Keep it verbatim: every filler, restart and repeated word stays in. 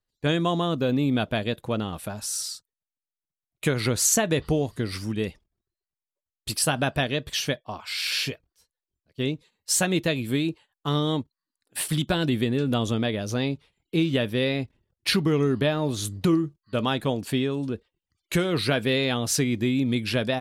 Puis à un moment donné, il m'apparaît de quoi d'en face que je savais pas que je voulais. Puis que ça m'apparaît, puis que je fais « Ah, oh, shit! » OK? Ça m'est arrivé en flippant des vinyles dans un magasin et il y avait Tubular Bells deux de Mike Oldfield que j'avais en C D, mais que j'avais